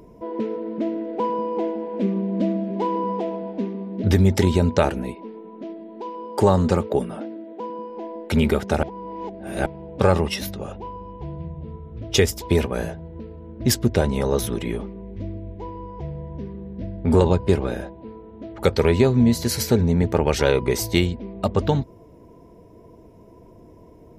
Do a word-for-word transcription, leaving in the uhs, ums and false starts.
Дмитрий Янтарный. Клан дракона. Книга вторая. Пророчество. Часть первая. Испытание лазурью. Глава первая, в которой я вместе с остальными провожаю гостей, а потом